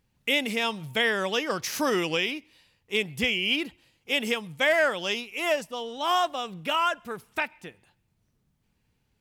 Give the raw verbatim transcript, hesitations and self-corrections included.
In him verily, or truly, indeed, in him verily is the love of God perfected.